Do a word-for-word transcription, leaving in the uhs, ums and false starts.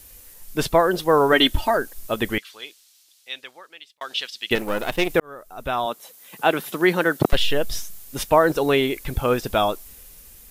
The Spartans were already part of the Greek fleet, and there weren't many Spartan ships to begin with. I think there were about, out of three hundred plus ships, the Spartans only composed about